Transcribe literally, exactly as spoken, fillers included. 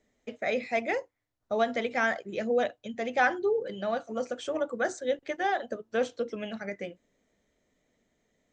في اي حاجه. هو انت ليك ع... هو انت ليك عنده ان هو يخلص لك شغلك وبس، غير كده انت بتقدرش تطلب منه حاجه تاني.